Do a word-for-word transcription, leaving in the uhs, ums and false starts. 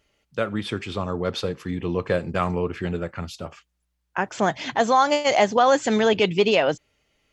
that research is on our website for you to look at and download if you're into that kind of stuff. Excellent. As long as, as well as some really good videos.